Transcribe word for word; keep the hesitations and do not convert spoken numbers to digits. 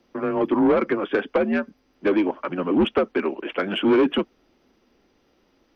en otro lugar que no sea España, ya digo, a mí no me gusta, pero están en su derecho.